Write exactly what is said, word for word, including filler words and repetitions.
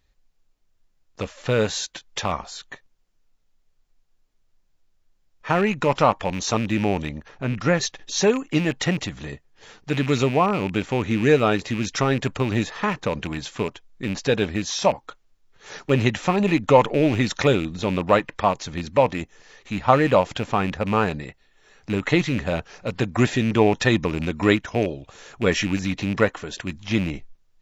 The first task. Harry got up on Sunday morning and dressed so inattentively that it was a while before he realized he was trying to pull his hat onto his foot instead of his sock. When he'd finally got all his clothes on the right parts of his body, he hurried off to find Hermione, locating her at the Gryffindor table in the Great Hall, where she was eating breakfast with Ginny.